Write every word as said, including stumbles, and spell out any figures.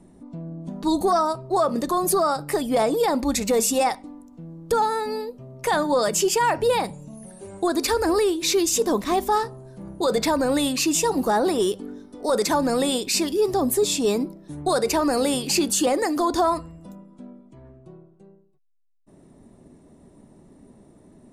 不过我们的工作可远远不止这些。端，看我七十二变。我的超能力是系统开发，我的超能力是项目管理，我的超能力是运动咨询，我的超能力是全能沟通。